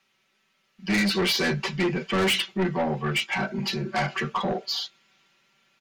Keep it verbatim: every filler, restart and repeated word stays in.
These were said to be the first revolvers patented after Colt's.